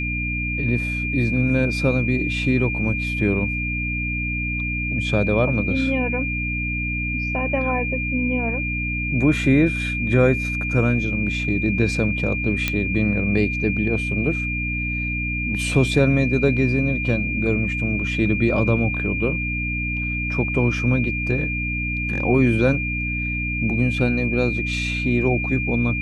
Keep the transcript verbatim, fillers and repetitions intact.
Elif, izninle sana bir şiir okumak istiyorum. Müsaade var Tabii mıdır? dinliyorum. Müsaade vardı dinliyorum. Bu şiir Cahit Sıtkı Tarancı'nın bir şiiri. Desem ki adlı bir şiir. Bilmiyorum, belki de biliyorsundur. Sosyal medyada gezinirken görmüştüm bu şiiri. Bir adam okuyordu. Çok da hoşuma gitti. E, O yüzden bugün seninle birazcık şiiri okuyup onun